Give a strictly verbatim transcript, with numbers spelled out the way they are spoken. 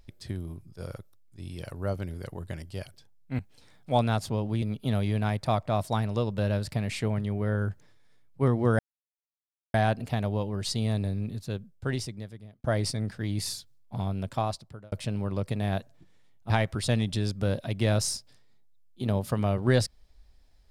to the the uh, revenue that we're going to get. Mm. Well, and that's what we, you know, you and I talked offline a little bit. I was kind of showing you where where we're at and kind of what we're seeing, and it's a pretty significant price increase on the cost of production. We're looking at high percentages, but I guess, you know, from a risk